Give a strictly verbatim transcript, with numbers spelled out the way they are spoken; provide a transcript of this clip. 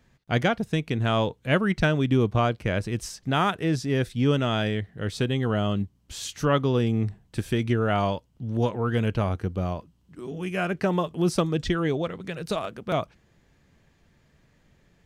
I got to thinking how every time we do a podcast, it's not as if you and I are sitting around struggling to figure out what we're going to talk about. We got to come up with some material. What are we going to talk about?